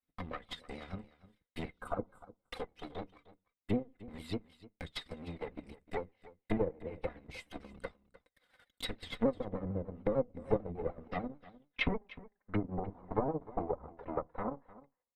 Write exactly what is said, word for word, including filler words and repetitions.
amaçlayan bir kalp topluluk bir müzik açılımıyla birlikte bir araya gelmiş durumda. Çatışma zamanlarında bize ayırandan çok bir mevzular hatırlatan